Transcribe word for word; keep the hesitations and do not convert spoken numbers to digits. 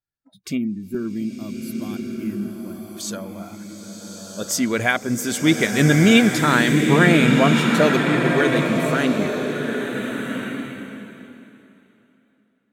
team deserving of a spot in the play. So uh, let's see what happens this weekend. In the meantime, Brain, why don't you tell the people where they can find you?